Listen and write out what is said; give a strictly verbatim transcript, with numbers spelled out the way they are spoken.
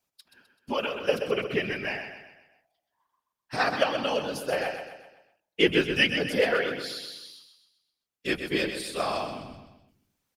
Put a, let's put a pin in that. Have y'all noticed that if it's dignitaries, if it's um,